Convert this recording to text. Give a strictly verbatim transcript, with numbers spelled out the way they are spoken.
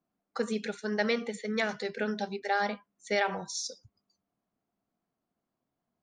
così profondamente segnato e pronto a vibrare, s'era mosso.